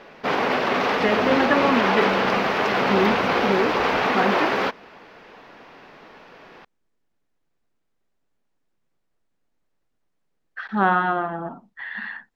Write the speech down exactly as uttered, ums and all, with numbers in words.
जैसे मतलब वो हाँ